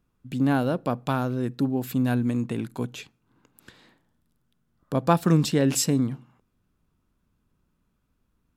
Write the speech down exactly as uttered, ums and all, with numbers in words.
Pinada, papá detuvo finalmente el coche. Papá fruncía el ceño.